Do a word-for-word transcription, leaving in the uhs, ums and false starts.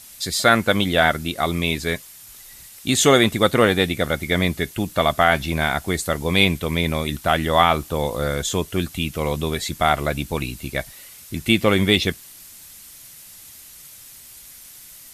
sessanta miliardi al mese. Il Sole ventiquattro Ore dedica praticamente tutta la pagina a questo argomento, meno il taglio alto eh, sotto il titolo dove si parla di politica. Il titolo invece